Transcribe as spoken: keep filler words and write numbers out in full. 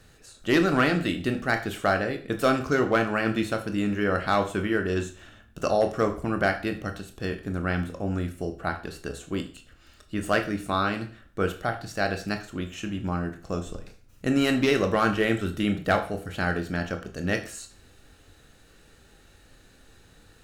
Jalen Ramsey didn't practice Friday. It's unclear when Ramsey suffered the injury or how severe it is, but the All-Pro cornerback did participate in the Rams' only full practice this week. He's likely fine, but his practice status next week should be monitored closely. In the N B A, LeBron James was deemed doubtful for Saturday's matchup with the Knicks.